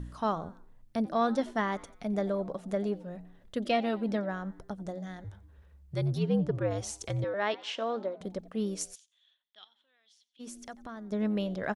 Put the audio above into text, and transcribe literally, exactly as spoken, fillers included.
caul, and all the fat and the lobe of the liver, together with the rump of the lamb. Then giving the breast and the right shoulder to the priests, the offerers feast upon the remainder of